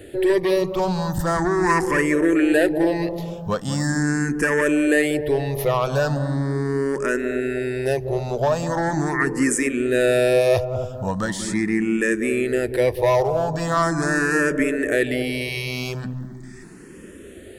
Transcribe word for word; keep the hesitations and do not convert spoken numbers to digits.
تبتم فهو خير لكم وإن توليتم فاعلموا أنكم غير معجز الله وبشر الذين كفروا بعذاب أليم.